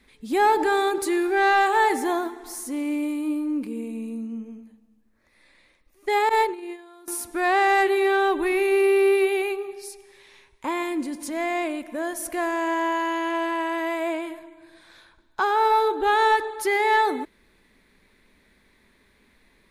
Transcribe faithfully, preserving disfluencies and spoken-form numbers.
You're going to rise up singing, then you'll spread your wings and you'll take the sky. Oh, but till